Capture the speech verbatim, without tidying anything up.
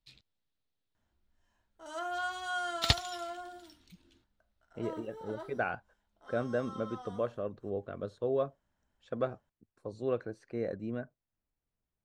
هي هي هي خدعة. الكلام ده ما بيتطبقش على أرض الواقع، بس هو شبه فزورة كلاسيكية قديمة